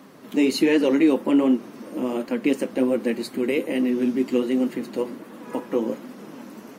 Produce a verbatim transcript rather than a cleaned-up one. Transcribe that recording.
The issue has already opened on uh, thirtieth September, that is today, and it will be closing on fifth of October.